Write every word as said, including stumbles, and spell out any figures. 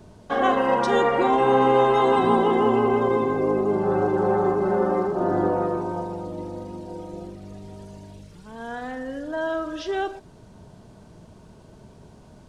Have to go. I love you.